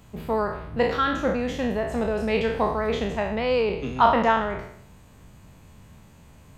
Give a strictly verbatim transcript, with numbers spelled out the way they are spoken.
for the contributions that some of those major corporations have made mm-hmm. up and down our